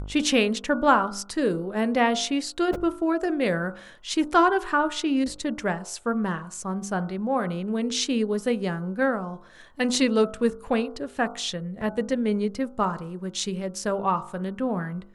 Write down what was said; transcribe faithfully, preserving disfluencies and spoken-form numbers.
She changed her blouse, too, and as she stood before the mirror, she thought of how she used to dress for Mass on Sunday morning when she was a young girl, and she looked with quaint affection at the diminutive body which she had so often adorned.